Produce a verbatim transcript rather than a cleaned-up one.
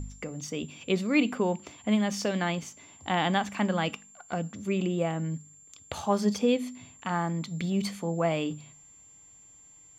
go and see. It's really cool. I think that's so nice. Uh, and that's kind of like a really um, positive and beautiful way